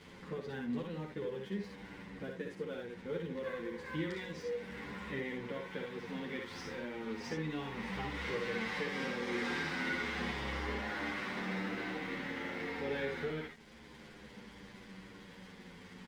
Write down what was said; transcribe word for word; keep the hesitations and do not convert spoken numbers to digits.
because I am not an archaeologist, but that's what I've heard and what I've experienced. And Doctor Osmanagich's uh, seminar in Frankfurt in February. What I've heard